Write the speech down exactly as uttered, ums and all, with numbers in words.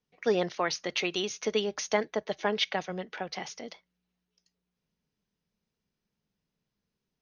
enforced the treaties to the extent that the French government protested.